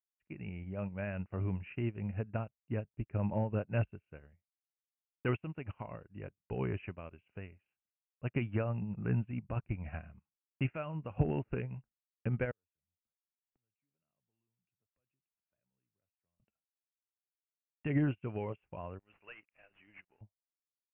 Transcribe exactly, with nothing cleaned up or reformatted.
skinny young man for whom shaving had not yet become all that necessary. There was something hard yet boyish about his face, like a young Lindsay Buckingham. He found the whole thing embarrassing. Digger's divorced father was late as usual.